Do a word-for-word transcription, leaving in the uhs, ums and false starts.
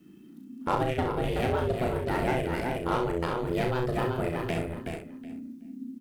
அவனிடம் அவனை ஏமாந்து போய்விட்டாயா? ஆமாண்டா, அவன் ஏமாந்து தான் போயிடான்.